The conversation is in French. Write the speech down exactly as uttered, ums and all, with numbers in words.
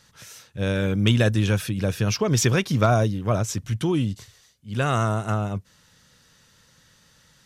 Euh, mais il a déjà fait, il a fait un choix. Mais c'est vrai qu'il va, il, voilà, c'est plutôt, il, il a un, un